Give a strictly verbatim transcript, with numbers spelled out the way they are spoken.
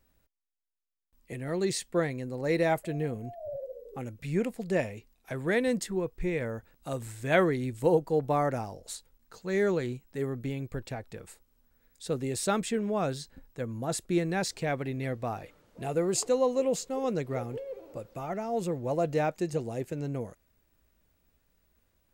In early spring, in the late afternoon, on a beautiful day, I ran into a pair of very vocal barred owls. Clearly, they were being protective. So the assumption was there must be a nest cavity nearby. Now, there was still a little snow on the ground, but barred owls are well adapted to life in the north.